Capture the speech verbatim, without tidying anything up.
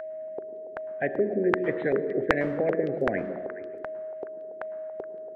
I think which itself is an important point.